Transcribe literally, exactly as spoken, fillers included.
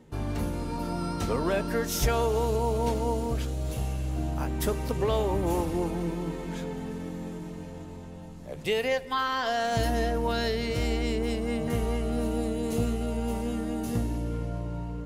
The record shows I took the blows, I did it my way.